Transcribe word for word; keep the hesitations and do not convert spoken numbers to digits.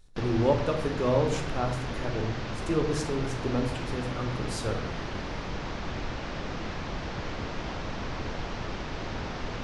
Then he walked up the gulch past the cabin, still whistling his demonstrative unconcern.